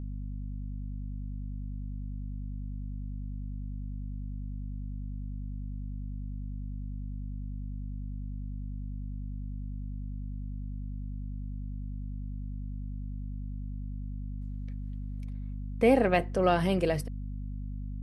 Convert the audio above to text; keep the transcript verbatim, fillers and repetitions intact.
Tervetuloa henkilöstö